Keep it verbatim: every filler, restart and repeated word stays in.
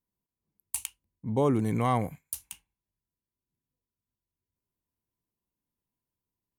bọ́ọ̀lù nínú àwọ̀n.